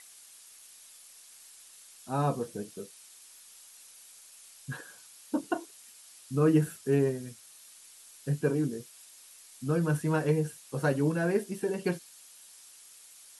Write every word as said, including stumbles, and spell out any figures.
Ah, perfecto. No, y es, eh, es terrible. No, y más encima es, o sea, yo una vez hice el ejercicio